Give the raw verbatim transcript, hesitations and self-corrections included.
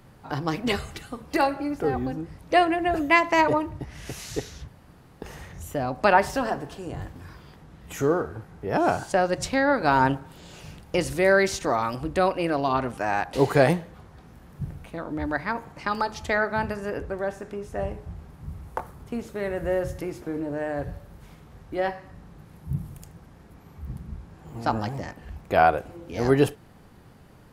I'm like, no, no, don't use don't that use one. It. No, no, no, not that one. So, but I still have the can. Sure, yeah. So the tarragon is very strong. We don't need a lot of that. Okay. Can't remember. How, how much tarragon does it, the recipe say? Teaspoon of this, teaspoon of that. Yeah? Something like that. Got it. Yeah. And we're just